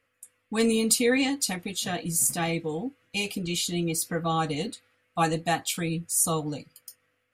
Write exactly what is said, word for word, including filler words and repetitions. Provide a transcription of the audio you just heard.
When the interior temperature is stable, air conditioning is provided by the battery solely.